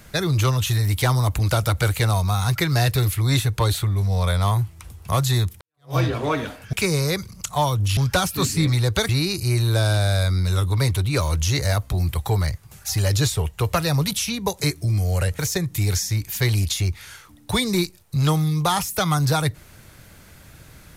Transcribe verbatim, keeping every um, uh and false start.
Magari un giorno ci dedichiamo una puntata, perché no, ma anche il meteo influisce poi sull'umore, no? Oggi voglia, voglia. Che oggi un tasto sì, simile sì. Per il, l'argomento di oggi è appunto, come si legge sotto, parliamo di cibo e umore per sentirsi felici. Quindi non basta mangiare